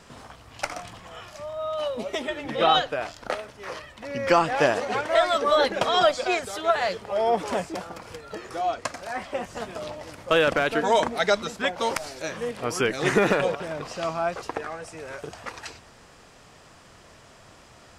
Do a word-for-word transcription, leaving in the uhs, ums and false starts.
Oh, you got that. You got that. Hella bug. Oh shit, swag. Oh my god. Oh yeah, Patrick. Bro, I got the stick though. Hey. I'm sick. I'm so hyped. Yeah, I want to see that.